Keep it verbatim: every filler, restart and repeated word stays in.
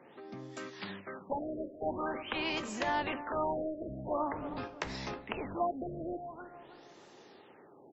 За віком, після